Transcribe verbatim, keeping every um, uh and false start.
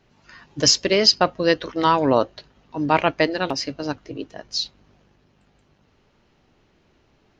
Després va poder tornar a Olot, on va reprendre les seves activitats.